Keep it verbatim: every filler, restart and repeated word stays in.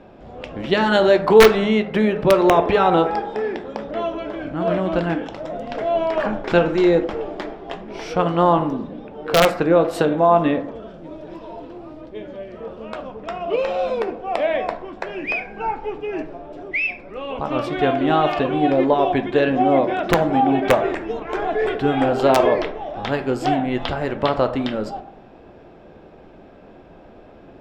Vjen edhe goli i dytë për Llapianët në minutën e katërdhjetë. Shënon Kastriot Selmani. Paraqitja mjaft e mirë e Llapit deri në këto minuta. dy me zero dhe gëzimi i Tahir Batatinës.